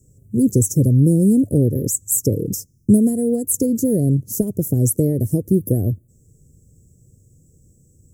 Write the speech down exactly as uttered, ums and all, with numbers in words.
We just hit a million orders stage. No matter what stage you're in, Shopify's there to help you grow.